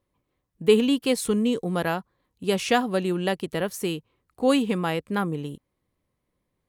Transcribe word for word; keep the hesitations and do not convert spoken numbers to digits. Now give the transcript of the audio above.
دہلی کے سنی امرا یا شاہ ولی اللہ کی طرف سے کوئی حمایت نہ ملی۔